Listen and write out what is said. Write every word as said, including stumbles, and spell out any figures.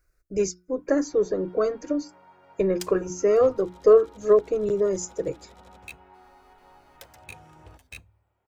Disputa sus encuentros en el Coliseo Doctor Roque Nido Estrella.